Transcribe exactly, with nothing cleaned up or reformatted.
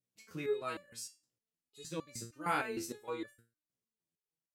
clear liners. Just don't be surprised if all your